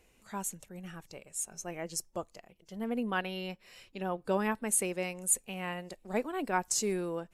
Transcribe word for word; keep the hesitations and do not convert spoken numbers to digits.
across in three and a half days. I was like, I just booked it. I didn't have any money, you know, going off my savings. And right when I got to